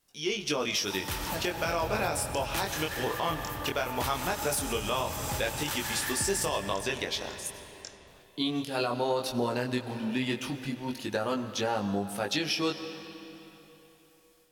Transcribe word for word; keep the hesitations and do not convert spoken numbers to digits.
ای جاری شده که برابر است با حجم قرآن که بر محمد رسول الله در طی بیست و سه سال نازل گشته است. این کلمات مانند گلوله توپی بود که در آن جمع منفجر شد